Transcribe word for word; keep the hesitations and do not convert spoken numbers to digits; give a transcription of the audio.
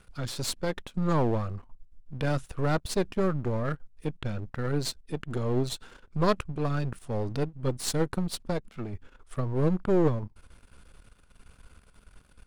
I suspect no one. Death raps at your door, it enters, it goes, not blindfolded, but circumspectly, from room to room.